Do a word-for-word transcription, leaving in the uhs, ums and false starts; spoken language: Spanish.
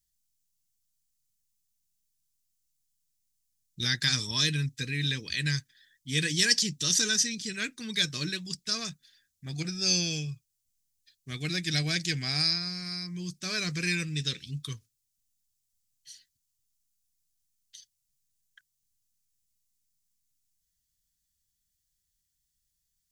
La cagó, eran terrible buena. Y era, y era chistosa la serie en general, como que a todos les gustaba. Me acuerdo, me acuerdo que la weá que más me gustaba era Perry el Ornitorrinco.